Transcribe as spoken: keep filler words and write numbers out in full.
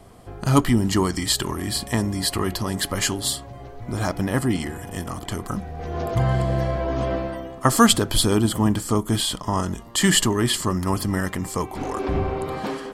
I hope you enjoy these stories and these storytelling specials that happen every year in October. Our first episode is going to focus on two stories from North American folklore.